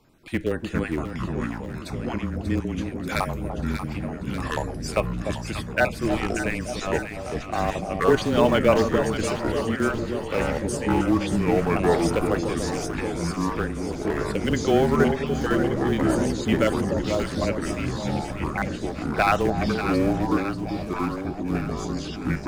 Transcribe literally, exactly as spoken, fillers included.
People are killing twenty million pounds. Stuff that's just absolutely insane. So, um, unfortunately, all my battlegrounds disappear. Uh, you can see uh, stuff like this is very cool. So I'm going to go over it very quickly. This is feedback from you guys wanted to see the actual battle.